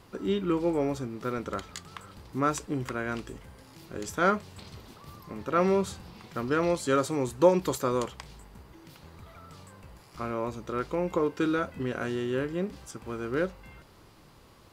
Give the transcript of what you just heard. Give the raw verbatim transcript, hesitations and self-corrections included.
Y luego vamos a intentar entrar. Más infragante. Ahí está. Entramos. Cambiamos. Y ahora somos Don Tostador. Ahora vamos a entrar con cautela. Mira, ahí hay alguien. Se puede ver.